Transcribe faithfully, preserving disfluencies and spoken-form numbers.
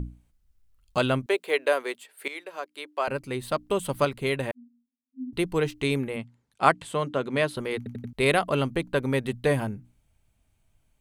Olympic ਖੇਡਾਂ ਵਿੱਚ field hockey Bharat ਲਈ ਸਭ ਤੋਂ ਸਫਲ ਖੇਡ ਹੈ। ਭਾਰਤੀ ਪੁਰਸ਼ ਟੀਮ ਨੇ ਅੱਠ ਸੋਨ ਤਗਮਿਆਂ ਸਮੇਤ ਤੇਰਾਂ ਓਲੰਪਿਕ ਤਗਮੇ ਜਿੱਤੇ ਹਨ।